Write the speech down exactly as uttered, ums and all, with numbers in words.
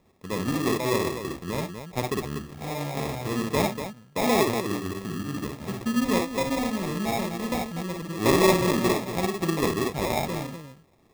그 다음 미국에 달러가 있으면 화폐를 받는다. 그러니까 달러를 받아야 이렇게